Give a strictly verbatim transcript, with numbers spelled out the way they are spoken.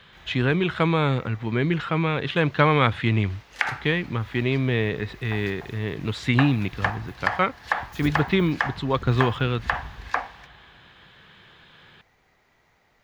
שירי מלחמה, אלבומי מלחמה, יש להם כמה מאפיינים, אוקיי? מאפיינים אה, אה, אה, נושאיים, נקרא לזה ככה, שמתבטאים בצורה כזו או אחרת